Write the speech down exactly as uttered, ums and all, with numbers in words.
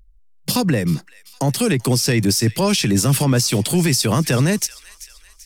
Problème. Entre les conseils de ses proches et les informations trouvées sur Internet,